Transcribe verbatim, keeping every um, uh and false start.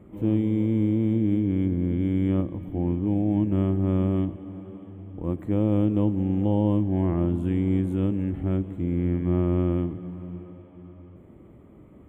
يأخذونها وكان الله عزيزا حكيما.